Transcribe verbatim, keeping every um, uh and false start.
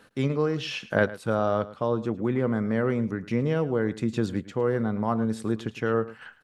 English at uh, College of William and Mary in Virginia, where he teaches Victorian and modernist literature